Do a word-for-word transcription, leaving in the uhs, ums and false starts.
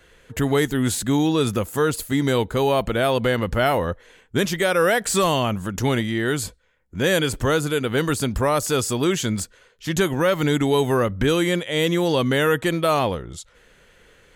Worked her way through school as the first female co-op at Alabama Power. Then she got her ex on for twenty years. Then, as president of Emerson Process Solutions, she took revenue to over a billion annual American dollars.